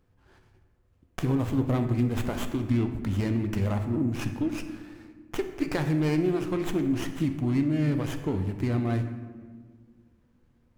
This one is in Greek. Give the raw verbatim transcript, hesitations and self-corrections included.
Και όλο αυτό το πράγμα που γίνεται στα στούντιο που πηγαίνουμε και γράφουμε μουσικούς και την καθημερινή ενασχόληση με τη μουσική που είναι βασικό, γιατί άμα